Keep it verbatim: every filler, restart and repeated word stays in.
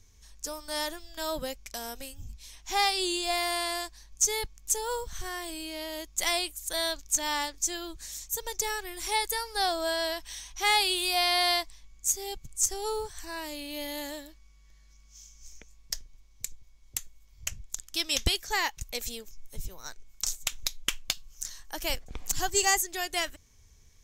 Don't let them know we're coming. Hey yeah, tiptoe higher. Take some time to simmer down and head down lower. Hey yeah, tiptoe higher. Give me a big clap if you if you want. Okay, hope you guys enjoyed that video.